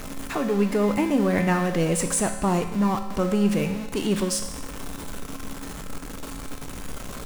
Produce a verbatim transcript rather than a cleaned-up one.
How do we go anywhere nowadays except by not believing the evils